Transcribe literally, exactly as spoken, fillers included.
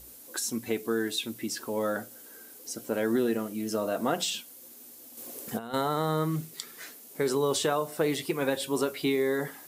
some papers from Peace Corps, stuff that I really don't use all that much. Um, here's a little shelf. I usually keep my vegetables up here.